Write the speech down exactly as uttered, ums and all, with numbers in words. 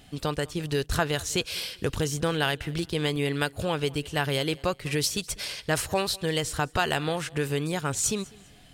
Une tentative de traversée. Le président de la République Emmanuel Macron avait déclaré à l'époque, je cite, « La France ne laissera pas la Manche devenir un cimetière ».